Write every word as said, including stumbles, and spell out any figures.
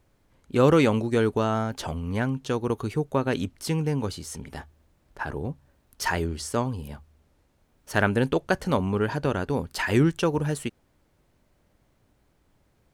여러 연구 결과 정량적으로 그 효과가 입증된 것이 있습니다. 바로 자율성이에요. 사람들은 똑같은 업무를 하더라도 자율적으로 할 수 있